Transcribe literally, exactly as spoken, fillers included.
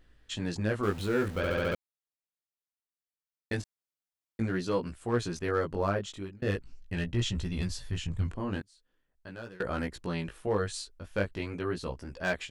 is never observed by and the resultant forces, they are obliged to admit, in addition to the insufficient components, another unexplained force affecting the resultant action.